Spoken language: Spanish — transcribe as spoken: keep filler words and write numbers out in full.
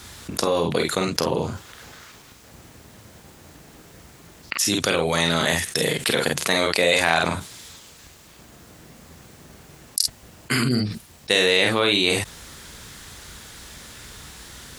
Todo, voy con todo. Sí, pero bueno, este, creo que te tengo que dejar. Te dejo y